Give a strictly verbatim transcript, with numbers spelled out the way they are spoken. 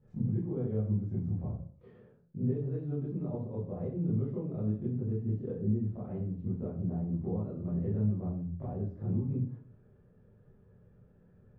Zufällig oder eher so ein bisschen Zufall? Ne, tatsächlich so 'n bisschen aus aus beiden, 'ne Mischung. Also, ich bin tatsächlich, äh, in den Verein, ich würde sagen, hineingeboren. Also, meine Eltern waren beides Kanuten.